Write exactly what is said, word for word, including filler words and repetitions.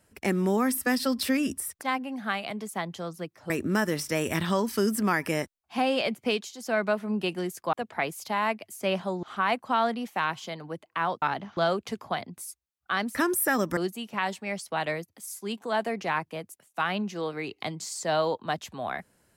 and more special treats. Snagging high-end essentials like great Mother's Day at Whole Foods Market. Hey, it's Paige DeSorbo from Giggly Squad. The price tag, say hello. High-quality fashion without odd. Hello to Quince. I'm Come celebrate. Cozy cashmere sweaters, sleek leather jackets, fine jewelry, and so much more.